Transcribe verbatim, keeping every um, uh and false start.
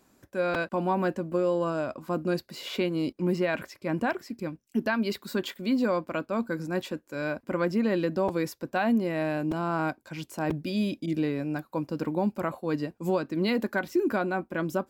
По-моему, это было в одно из посещений Музея Арктики и Антарктики. И там есть кусочек видео про то, как, значит, проводили ледовые испытания на, кажется, Оби или на каком-то другом пароходе. Вот. И мне эта картинка, она прям запала